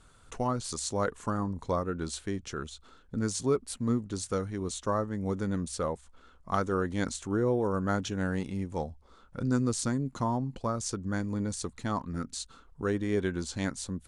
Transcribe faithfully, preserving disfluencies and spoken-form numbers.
Twice a slight frown clouded his features, and his lips moved as though he was striving within himself, either against real or imaginary evil, and then the same calm, placid manliness of countenance radiated his handsome